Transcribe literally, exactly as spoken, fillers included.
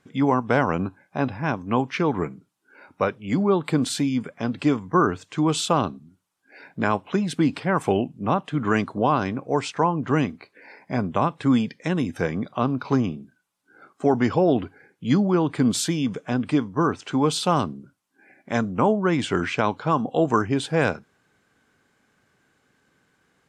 You are barren, and have no children, but you will conceive and give birth to a son. Now please be careful not to drink wine or strong drink, and not to eat anything unclean. For behold, you will conceive and give birth to a son, and no razor shall come over his head.